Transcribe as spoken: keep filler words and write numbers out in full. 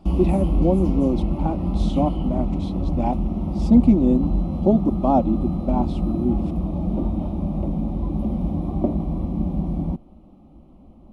It had one of those patent soft mattresses that, sinking in, hold the body in bas relief.